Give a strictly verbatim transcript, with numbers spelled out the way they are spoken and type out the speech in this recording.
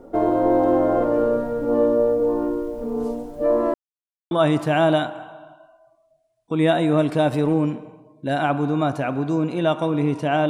الله تعالى: قل يا أيها الكافرون لا أعبد ما تعبدون، إلى قوله تعالى: